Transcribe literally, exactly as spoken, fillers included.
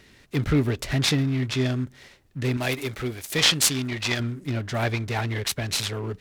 improve retention in your gym. They might improve efficiency in your gym, you know, driving down your expenses or re-